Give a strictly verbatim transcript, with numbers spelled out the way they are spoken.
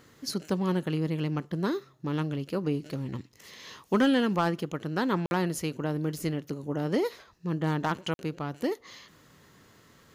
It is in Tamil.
சுத்தமான கழிவறைகளை மட்டும்தான் மலம் கழிக்க உபயோகிக்க வேணும். உடல்நலம் பாதிக்கப்பட்டிருந்தால் நம்மளாம் என்ன செய்யக்கூடாது, மெடிசின் எடுத்துக்கக்கூடாது. டாக்டரை போய் பார்த்து